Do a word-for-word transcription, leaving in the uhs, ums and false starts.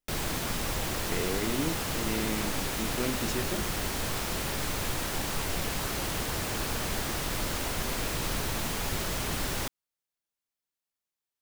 Ok, eh, punto veintisiete.